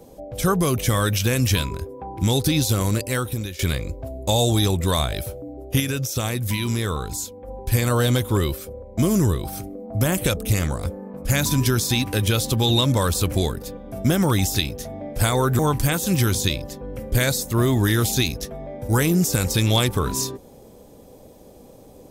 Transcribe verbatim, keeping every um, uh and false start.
turbocharged engine, multi-zone air conditioning, all-wheel drive, heated side view mirrors, panoramic roof, moonroof, backup camera, passenger seat adjustable lumbar support, memory seat, power door passenger seat, pass-through rear seat, rain sensing wipers.